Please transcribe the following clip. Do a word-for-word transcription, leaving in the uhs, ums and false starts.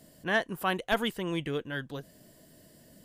net and find everything we do at NerdBlitz.